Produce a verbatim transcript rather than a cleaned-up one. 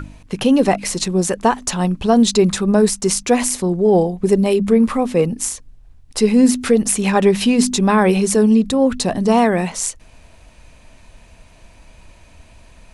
The King of Exeter was at that time plunged into a most distressful war with a neighbouring province, to whose prince he had refused to marry his only daughter and heiress.